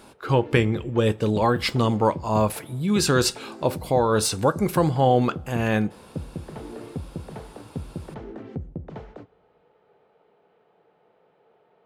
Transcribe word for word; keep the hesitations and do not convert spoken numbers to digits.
Coping with the large number of users, of course, working from home and